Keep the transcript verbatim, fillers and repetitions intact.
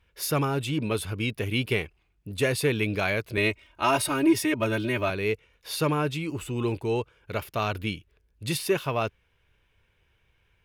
سماجی مذہبی تحریکیں جیسے لنگایت نے آسانی سے بدلنے والے سماجی اصولوں کو رفتار دی جس سے خواتین